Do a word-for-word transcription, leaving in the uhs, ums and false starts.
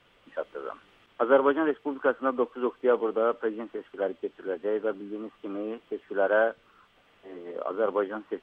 çatdırıram. Azərbaycan Respublikasında doqquz oktyabrda prezident seçkiləri keçiriləcək və bildiyiniz kimi seçkilərə e, Azərbaycan seçkiləri